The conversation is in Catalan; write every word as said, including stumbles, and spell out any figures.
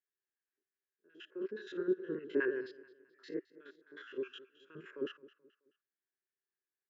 Les potes són planejades, excepte els tarsos, que són foscos.